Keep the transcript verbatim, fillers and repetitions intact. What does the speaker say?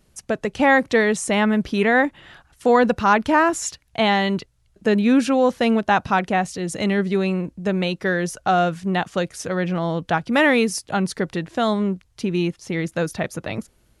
But the characters, Sam and Peter, for the podcast, and the usual thing with that podcast is interviewing the makers of Netflix original documentaries, unscripted film, T V series, those types of things.